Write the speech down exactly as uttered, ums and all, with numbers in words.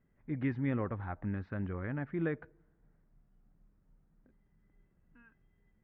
it gives me a lot of happiness and joy, and I feel like